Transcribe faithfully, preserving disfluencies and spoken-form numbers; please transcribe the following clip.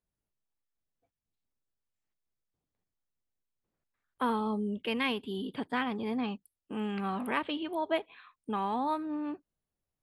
Ờ, cái này thì thật ra là như thế này. Ừm, ờ, rap với hip hop ấy nó